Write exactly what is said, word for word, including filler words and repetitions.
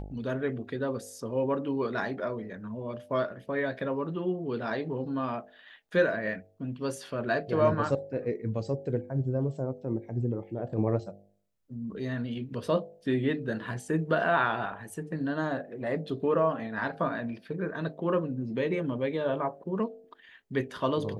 مدرب وكده، بس هو برضو لعيب قوي يعني، هو رفيع رفيع كده برضو ولعيب، وهم فرقة يعني. كنت بس فلعبت يعني بقى مع، اتبسطت اتبسطت بالحجز ده مثلا اكتر من الحجز اللي رحناه اخر مره سوا؟ يعني اتبسطت جدا. حسيت بقى، حسيت ان انا لعبت كورة يعني. عارفة الفكرة، انا الكورة بالنسبة لي لما باجي العب كورة بت خلاص اه